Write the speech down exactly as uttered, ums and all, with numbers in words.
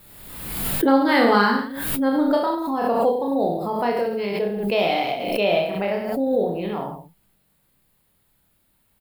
แล้วไงวะแล้วมึงก็ต้องคอยประคบประหงมเขาไปจนไงจนแก่แก่กันไปทั้งคู่อย่างเงี้ยหรอ